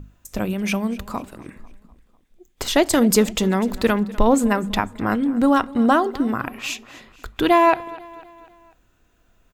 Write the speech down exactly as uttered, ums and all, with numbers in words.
strojem żołądkowym. Trzecią dziewczyną, którą poznał Chapman, była Maud Marsh, która